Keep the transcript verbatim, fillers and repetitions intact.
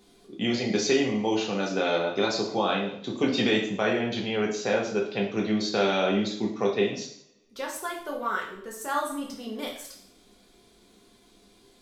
using the same motion as the glass of wine to cultivate bioengineered cells that can produce uh, useful proteins. Just like the wine, the cells need to be mixed.